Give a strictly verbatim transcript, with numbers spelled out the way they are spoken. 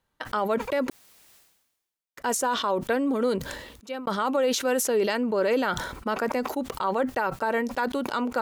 आवडटें आसा हावटन म्हणून जें महाबळेश्वर सैलान बरयलां म्हाका तें खूब आवडटा कारण तातूंत आमकां